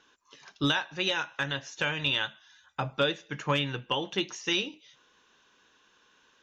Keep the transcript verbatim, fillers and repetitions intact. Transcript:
Latvia and Estonia are both between the Baltic Sea